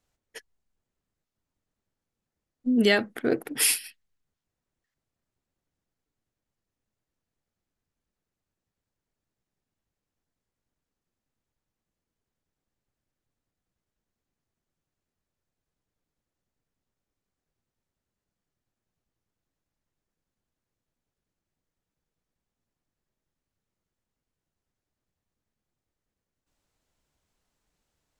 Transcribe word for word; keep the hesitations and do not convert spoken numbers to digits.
Ya, perfecto.